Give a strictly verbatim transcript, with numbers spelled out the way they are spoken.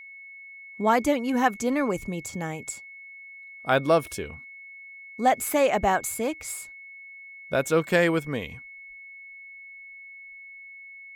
Why don't you have dinner with me tonight? I'd love to. Let's say about six? That's okay with me.